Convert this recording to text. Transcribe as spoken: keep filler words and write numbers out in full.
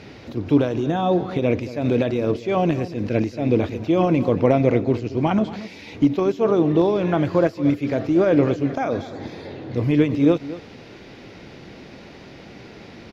Estructura del I N A U, jerarquizando el área de adopciones, descentralizando la gestión, incorporando recursos humanos, y todo eso redundó en una mejora significativa de los resultados. dos mil veintidós